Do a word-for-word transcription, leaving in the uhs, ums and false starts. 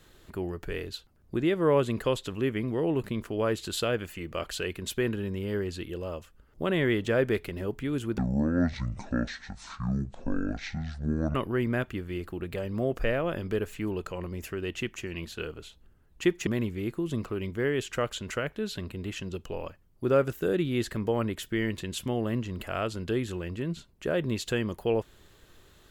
repairs. With the ever-rising cost of living, we're all looking for ways to save a few bucks so you can spend it in the areas that you love. One area J B E C can help you is with the rising cost of fuel prices. Why not remap your vehicle to gain more power and better fuel economy through their chip tuning service? Chip tune many vehicles, including various trucks and tractors, and conditions apply. With over thirty years combined experience in small engine cars and diesel engines, Jade and his team are qualified.